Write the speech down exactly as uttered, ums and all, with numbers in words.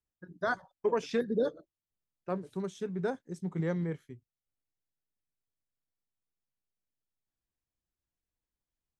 ده توماس شيلبي ده. تم- توماس شيلبي ده اسمه كيليان ميرفي.